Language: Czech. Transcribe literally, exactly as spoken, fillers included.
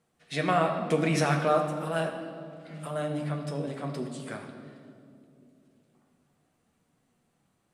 Že má dobrý základ, ale, ale někam, to, někam to utíká.